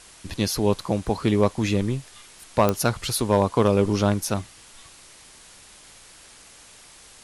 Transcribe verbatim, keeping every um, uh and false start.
Pnie słodką pochyliła ku ziemi, w palcach przesuwała korale różańca.